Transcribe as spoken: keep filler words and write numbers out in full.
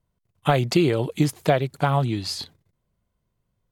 Ideal aesthetic values.